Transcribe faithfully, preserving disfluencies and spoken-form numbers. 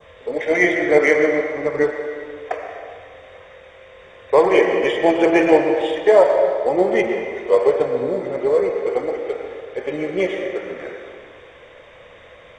Потому что если например, во время, если он заглянул в себя, он увидел, что об этом нужно говорить, потому что это не внешний документ.